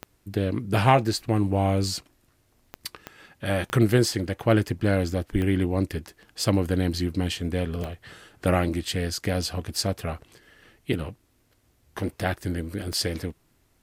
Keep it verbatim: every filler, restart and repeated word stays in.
The, the hardest one was uh, convincing the quality players that we really wanted. Some of the names you've mentioned there, like the Rangiches, Gazhok, et cetera. You know, contacting them and saying to